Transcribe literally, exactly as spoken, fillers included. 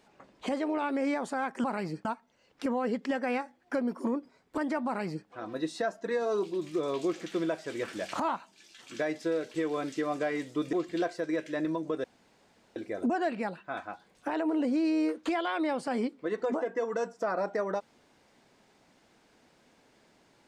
ह्याच्यामुळे आम्ही हे व्यवसाय भरायचं की बाबा इथल्या काय कमी करून पंजाब भरायचं. हा म्हणजे शास्त्रीय गोष्टी तुम्ही लक्षात घेतल्या. हा गायचं ठेवण किंवा गाय दूध गोष्टी लक्षात घेतल्या आणि मग बदल केला बदल केला. हा हा काय म्हणलं ही केला आम्ही व्यवसाय म्हणजे कष्ट तेवढंच चारा तेवढा